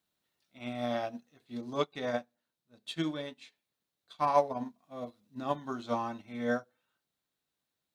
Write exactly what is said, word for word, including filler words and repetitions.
And if you look at the two inch column of numbers on here,